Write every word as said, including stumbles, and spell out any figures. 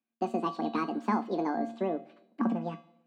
this is actually a God himself, even though it was through, ultimately, yeah.